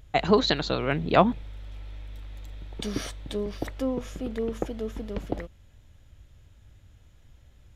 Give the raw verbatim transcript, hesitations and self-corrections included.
Hosten och servern, ja. Doof, doof, doofy, doofy, doofy, doofy, doofy.